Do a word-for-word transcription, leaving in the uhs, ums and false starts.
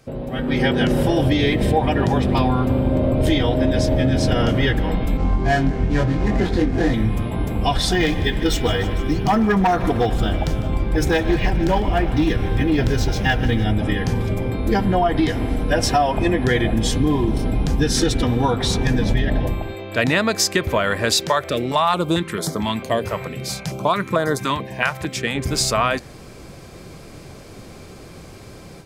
Right, we have that full V eight, four hundred horsepower feel in this in this uh, vehicle. And you know, the interesting thing, I'll say it this way, the unremarkable thing is that you have no idea any of this is happening on the vehicle. You have no idea. That's how integrated and smooth this system works in this vehicle. Dynamic Skipfire has sparked a lot of interest among car companies. Product planners don't have to change the size